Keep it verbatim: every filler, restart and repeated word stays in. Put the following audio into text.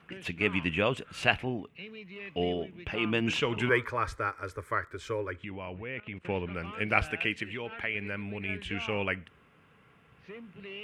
to give you the jobs, settle all payments. So do they class that as the fact that sort of like you are working for them then? And that's the case if you're paying them money to sort of like